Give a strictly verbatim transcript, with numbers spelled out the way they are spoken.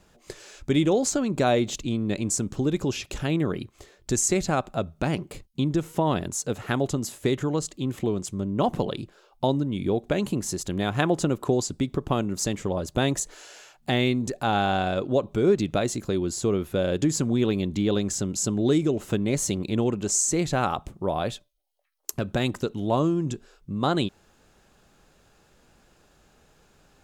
But he'd also engaged in, in some political chicanery to set up a bank in defiance of Hamilton's Federalist-influenced monopoly on the New York banking system. Now, Hamilton, of course, a big proponent of centralised banks, and uh, what Burr did basically was sort of uh, do some wheeling and dealing, some some legal finessing in order to set up, right, a bank that loaned money